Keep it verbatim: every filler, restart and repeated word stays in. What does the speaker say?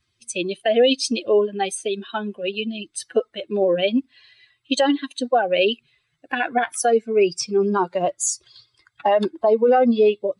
If they're eating it all and they seem hungry, you need to put a bit more in. You don't have to worry about rats overeating on nuggets. Um, they will only eat what